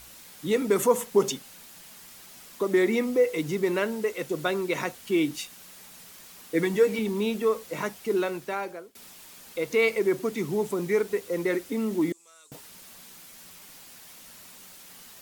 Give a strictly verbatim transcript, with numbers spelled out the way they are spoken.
yimɓe fof poti ko ɓe rimɓe e jibinande e to bange hakkeji eɓe jogii miijo e hakkillantagal e te eɓe poti huufondirde e nder ɓingu yumaagu